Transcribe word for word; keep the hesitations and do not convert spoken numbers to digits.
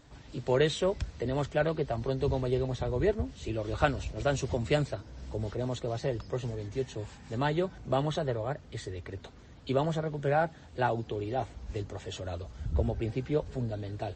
Y por eso tenemos claro que tan pronto como lleguemos al gobierno, si los riojanos nos dan su confianza, como creemos que va a ser el próximo veintiocho de mayo, vamos a derogar ese decreto. Y vamos a recuperar la autoridad del profesorado como principio fundamental.